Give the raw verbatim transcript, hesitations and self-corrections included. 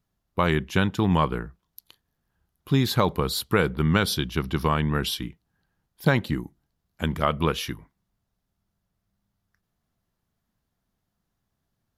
by a gentle mother. Please help us spread the message of divine mercy. Thank you, and God bless you.